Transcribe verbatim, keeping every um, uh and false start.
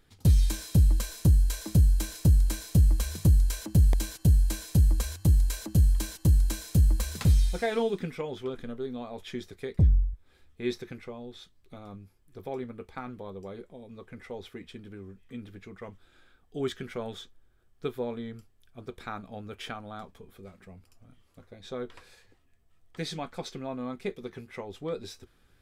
Okay, and all the controls work and everything. Like, I'll choose the kick. Here's the controls. Um, the volume and the pan, by the way, on the controls for each individual individual drum, always controls the volume and the pan on the channel output for that drum. Right. Okay, so this is my custom nine oh nine kit, but the controls work. This is the